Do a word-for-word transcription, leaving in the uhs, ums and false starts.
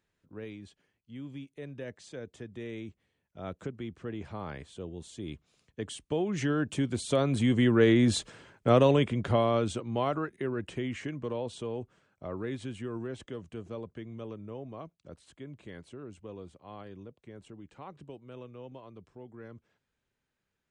rays. U V index uh, today uh, could be pretty high, so we'll see. Exposure to the sun's U V rays not only can cause moderate irritation, but also uh, raises your risk of developing melanoma, that's skin cancer, as well as eye and lip cancer. We talked about melanoma on the program